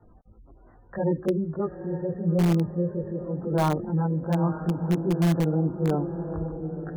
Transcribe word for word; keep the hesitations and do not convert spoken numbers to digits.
Caracteritza els processos d'animació sociocultural, analitzant els principis d'intervenció.